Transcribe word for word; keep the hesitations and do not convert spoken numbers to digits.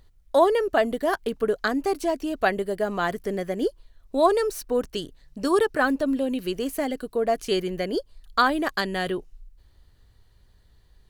ఓణం పండుగ ఇప్పుడు అంతర్జాతీయ పండుగగా మారుతున్నదని, ఓణం స్ఫూర్తి దూర ప్రాంతంలోని విదేశాలకు కూడా చేరిందని ఆయన అన్నారు.